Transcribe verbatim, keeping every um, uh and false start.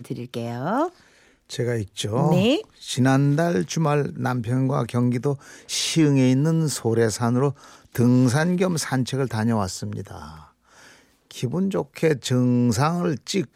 드릴게요. 제가 읽죠. 네. 지난달 주말 남편과 경기도 시흥에 있는 소래산으로 등산 겸 산책을 다녀왔습니다. 기분 좋게 정상을 찍고